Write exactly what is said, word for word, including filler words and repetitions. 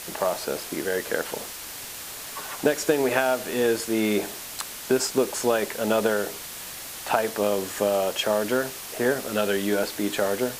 the process. Be very careful. Next thing we have is the, this looks like another type of uh, charger here, another U S B charger.